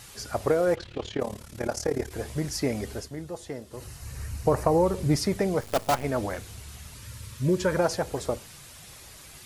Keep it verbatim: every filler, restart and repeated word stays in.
a prueba de explosión de las series tres mil cien y tres mil doscientos, por favor visiten nuestra página web. Muchas gracias por su atención.